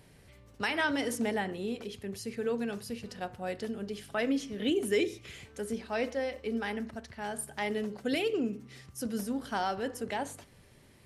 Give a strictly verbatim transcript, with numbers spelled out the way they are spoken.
Mein Name ist Melanie, ich bin Psychologin und Psychotherapeutin und ich freue mich riesig, dass ich heute in meinem Podcast einen Kollegen zu Besuch habe, zu Gast.